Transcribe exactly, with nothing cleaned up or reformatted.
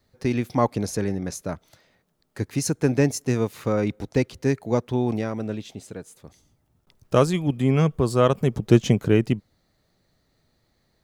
или в малки населени места. Какви са тенденциите в ипотеките, когато нямаме налични средства? Тази година пазарът на ипотечен кредит